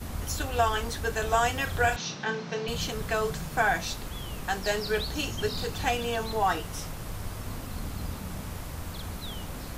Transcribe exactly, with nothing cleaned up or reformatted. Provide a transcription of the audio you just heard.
sew lines with a liner brush and Venetian gold first, and then repeat with titanium white.